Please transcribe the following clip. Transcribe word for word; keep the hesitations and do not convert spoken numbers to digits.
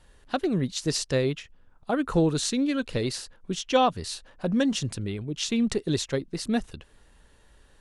Having reached this stage, I recalled a singular case which Jarvis had mentioned to me and which seemed to illustrate this method.